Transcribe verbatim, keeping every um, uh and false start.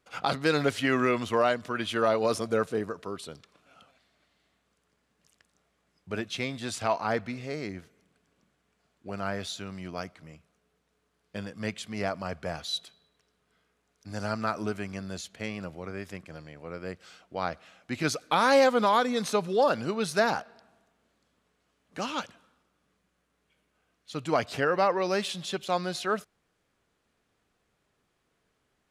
I've been in a few rooms where I'm pretty sure I wasn't their favorite person. But it changes how I behave when I assume you like me. And it makes me at my best. And then I'm not living in this pain of what are they thinking of me? What are they, why? Because I have an audience of one. Who is that? God. So do I care about relationships on this earth?